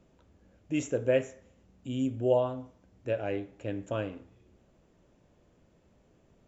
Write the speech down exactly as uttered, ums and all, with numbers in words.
This is the best Yi Bua that I can find